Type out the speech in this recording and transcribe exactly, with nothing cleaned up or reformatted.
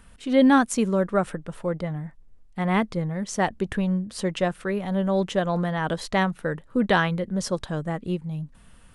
She did not see Lord Rufford before dinner, and at dinner sat between Sir Geoffrey and an old gentleman out of Stamford, who dined at Mistletoe that evening.